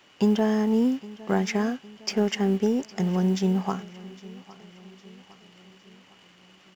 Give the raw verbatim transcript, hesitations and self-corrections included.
Indrayani Raja, Thio Chan Bee and Wen Jinhua.